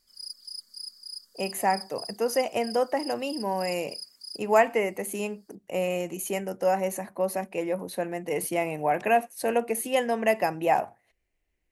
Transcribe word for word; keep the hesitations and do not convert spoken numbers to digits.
Exacto. Entonces, en Dota es lo mismo. Eh, igual te, te siguen eh, diciendo todas esas cosas que ellos usualmente decían en Warcraft, solo que sí el nombre ha cambiado.